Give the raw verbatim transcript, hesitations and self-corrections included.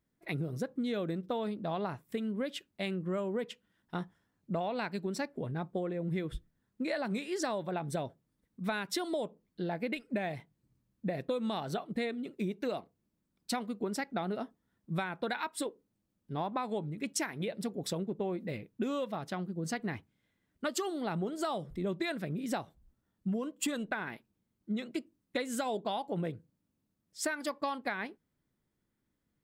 ảnh hưởng rất nhiều đến tôi, đó là Think Rich and Grow Rich. À, đó là cái cuốn sách của Napoleon Hill, nghĩa là nghĩ giàu và làm giàu. Và chương một là cái định đề để tôi mở rộng thêm những ý tưởng trong cái cuốn sách đó nữa. Và tôi đã áp dụng, nó bao gồm những cái trải nghiệm trong cuộc sống của tôi để đưa vào trong cái cuốn sách này. Nói chung là muốn giàu thì đầu tiên phải nghĩ giàu. Muốn truyền tải những cái, cái giàu có của mình sang cho con cái,